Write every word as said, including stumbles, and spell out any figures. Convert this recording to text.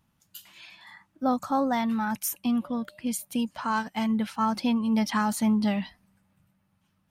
Local landmarks include Christie Park and the fountain in the town centre.